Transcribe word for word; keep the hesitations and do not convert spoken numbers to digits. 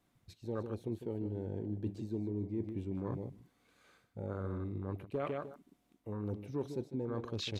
parce qu'ils ont l'impression de faire une, une bêtise homologuée, plus ou moins. Euh, en tout cas, on a toujours cette même impression.